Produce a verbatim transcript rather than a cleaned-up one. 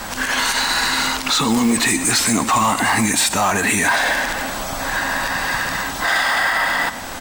So let me take this thing apart and get started here.